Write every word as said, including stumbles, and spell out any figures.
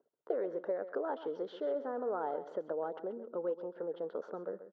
"There is a pair of galoshes, as sure as I'm alive," said the watchman, awaking from a gentle slumber.